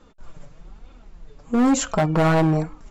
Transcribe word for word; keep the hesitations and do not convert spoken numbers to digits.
мишка гамми